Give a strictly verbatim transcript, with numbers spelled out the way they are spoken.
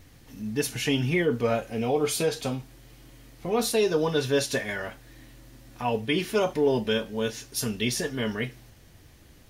this machine here, but an older system from, let's say, the Windows Vista era. I'll beef it up a little bit with some decent memory.